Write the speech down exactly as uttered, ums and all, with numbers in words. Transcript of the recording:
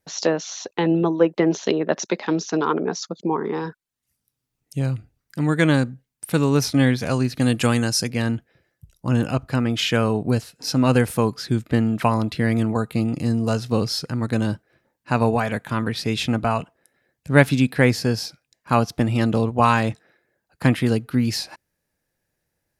justice and malignancy that's become synonymous with Moria. Yeah. And we're going to, for the listeners, Ellie's going to join us again on an upcoming show with some other folks who've been volunteering and working in Lesbos. And we're going to have a wider conversation about the refugee crisis, how it's been handled, why a country like Greece